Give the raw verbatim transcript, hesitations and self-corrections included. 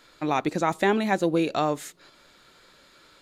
a lot because our family has a way of